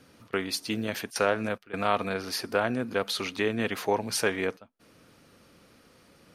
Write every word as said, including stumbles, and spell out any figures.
провести неофициальное пленарное заседание для обсуждения реформы Совета.